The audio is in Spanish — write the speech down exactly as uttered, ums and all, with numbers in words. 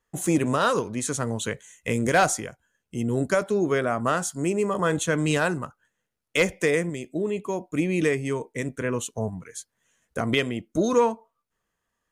confirmado, dice San José, en gracia, y nunca tuve la más mínima mancha en mi alma. Este es mi único privilegio entre los hombres. También mi puro